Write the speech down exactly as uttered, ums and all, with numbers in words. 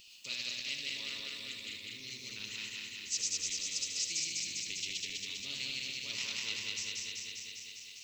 But at the end of our argument, we really were not happy with some of the results of Steve. They changed my money. What happened?